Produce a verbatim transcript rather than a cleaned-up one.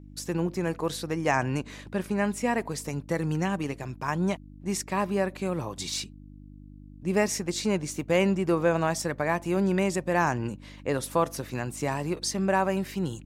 sostenuti nel corso degli anni per finanziare questa interminabile campagna di scavi archeologici. Diverse decine di stipendi dovevano essere pagati ogni mese per anni e lo sforzo finanziario sembrava infinito.